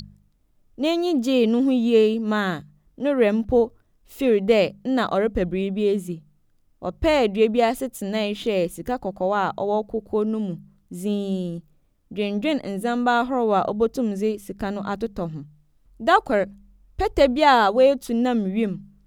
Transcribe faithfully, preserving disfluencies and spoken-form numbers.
N'ani gyee ne ho yie maa ne werɛ mpo firi dɛ na ɔrepɛ biribi ezi. Ɔpɛɛ dua bi ase tenae hwɛɛ sika kɔkɔɔ a ɔwɔ kukuo no mu zinn, dwendwen ndzɛmba ahorow a obotum dze sika no atotɔ ho. Da kor, pɛtɛ bi a woetu nam wim